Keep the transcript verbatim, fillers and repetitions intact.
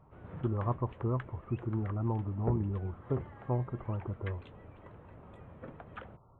de le rapporteur pour soutenir l'amendement numéro sept cent quatre-vingt-quatorze.